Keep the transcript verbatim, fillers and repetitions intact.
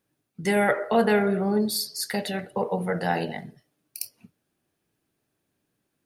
There are other ruins scattered all over the island.